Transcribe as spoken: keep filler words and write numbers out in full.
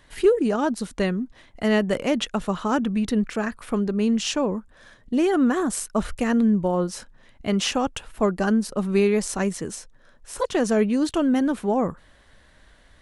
Few yards of them, and at the edge of a hard-beaten track from the main shore, lay a mass of cannon balls and shot for guns of various sizes, such as are used on men of war.